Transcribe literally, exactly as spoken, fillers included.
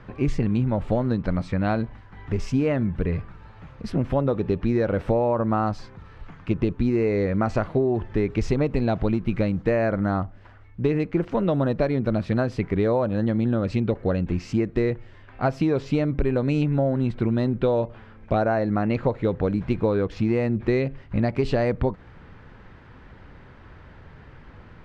Es el mismo Fondo Internacional de siempre. Es un fondo que te pide reformas, que te pide más ajuste, que se mete en la política interna. Desde que el Fondo Monetario Internacional se creó en el año mil novecientos cuarenta y siete, ha sido siempre lo mismo, un instrumento para el manejo geopolítico de Occidente en aquella época.